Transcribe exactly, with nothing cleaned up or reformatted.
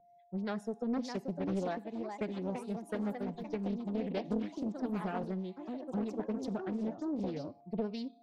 Možná jsou to naše ty brýle, které vlastně chceme to dítě mít někde v tom zázemí. Oni potom třeba ani netouží, jo? Kdo ví?